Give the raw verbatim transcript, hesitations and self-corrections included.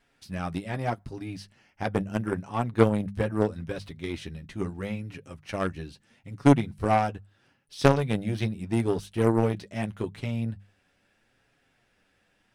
Now, the Antioch police have been under an ongoing federal investigation into a range of charges, including fraud, selling and using illegal steroids and cocaine,